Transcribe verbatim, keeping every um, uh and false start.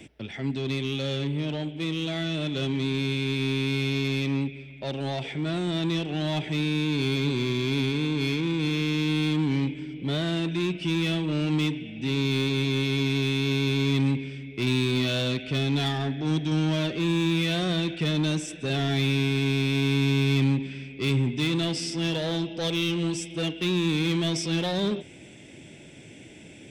الحمد لله رب العالمين الرحمن الرحيم مالك يوم الدين إياك نعبد وإياك نستعين اهدنا الصراط المستقيم صراط